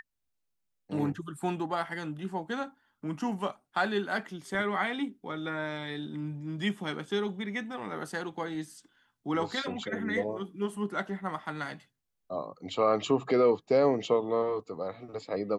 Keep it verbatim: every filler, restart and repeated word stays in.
مم. ونشوف الفندق بقى حاجة نضيفة وكده، ونشوف بقى هل الأكل سعره عالي ولا نضيفه هيبقى سعره كبير جدا ولا هيبقى سعره كويس. ولو كده بص ان ممكن شاء احنا ايه الله. نظبط الأكل احنا محلنا عادي. اه ان شاء الله نشوف كده وبتاع، وان شاء الله تبقى رحلة سعيدة